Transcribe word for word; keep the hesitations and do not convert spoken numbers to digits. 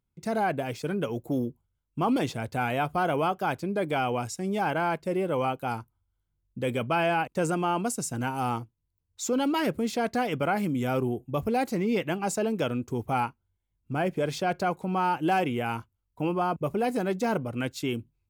tara da ashirin da uku, Mamman Shata ya fara waƙa tun daga wasan yara ta rera waƙa, daga baya ta zama masa sana'a. Sunan mahaifin Shata Ibrahim Yaro, Bafulatani ne ɗan asalin garin Tofa. Mahaifiyar Shata kuma Lariya, kuma ba Bafulatanar jihar Barno ce.